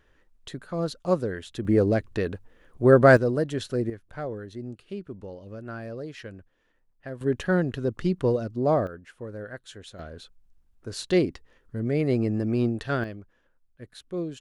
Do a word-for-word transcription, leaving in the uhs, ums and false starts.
to cause others to be elected, whereby the legislative powers incapable of annihilation have returned to the people at large for their exercise, the state remaining in the meantime exposed